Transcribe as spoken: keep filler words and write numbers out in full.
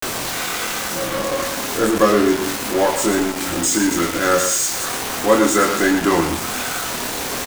Everybody that walks in and sees it asks, what is that thing doing?